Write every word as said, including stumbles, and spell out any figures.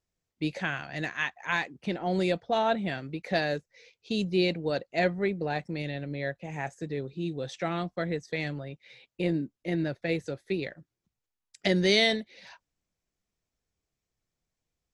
be calm. And I, I can only applaud him because he did what every Black man in America has to do. He was strong for his family in, in the face of fear. And then